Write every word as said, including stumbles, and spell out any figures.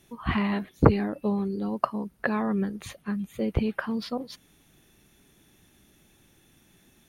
have their own local governments and city councils.